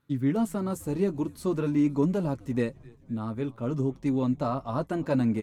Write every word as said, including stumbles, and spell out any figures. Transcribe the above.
ಈ ವಿಳಾಸನ ಸರ್ಯಾಗ್ ಗುರುತ್ಸೋದ್ರಲ್ಲಿ ಗೊಂದಲ ಆಗ್ತಿದೆ. ನಾವೆಲ್ ಕಳ್ದ್ ಹೋಗ್ತೀವೋ ಅಂತ ಆತಂಕ ನಂಗೆ.